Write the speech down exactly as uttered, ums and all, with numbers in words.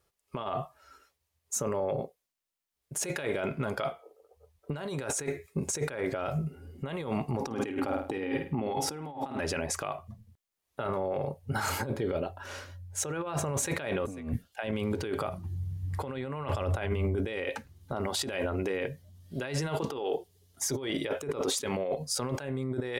まあ、その、世界がなんか、何がせ、世界が何を求めてるかって、もうそれもわかんないじゃないですか。あの、なんていうかな。それはその世界のタイミングというか、この世の中のタイミングで、あの、次第なんで、大事なことをすごいやってたとしても、そのタイミングで